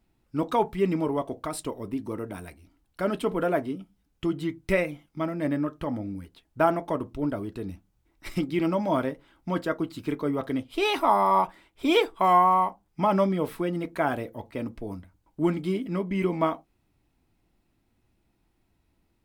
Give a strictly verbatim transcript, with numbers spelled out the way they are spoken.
Nokawo pieni morwako kasto odhi godo dalagi. Kanochopo dalagi, to ji te manonene notomo ng'wech, dhano kod punda wetene. Gino nomore mochako chikre koywak ni hiho hiho. Ma nomiyo fweny ni kare ok en punda. Wuon gi nobiro ma